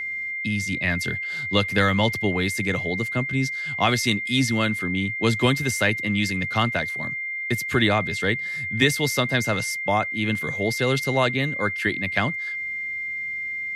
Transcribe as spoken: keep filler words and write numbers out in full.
Easy answer. Look, there are multiple ways to get a hold of companies. Obviously, an easy one for me was going to the site and using the contact form. It's pretty obvious, right? This will sometimes have a spot even for wholesalers to log in or create an account.